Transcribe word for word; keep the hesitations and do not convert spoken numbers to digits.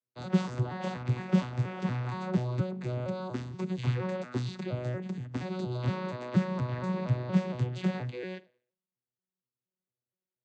Skirt, jacket.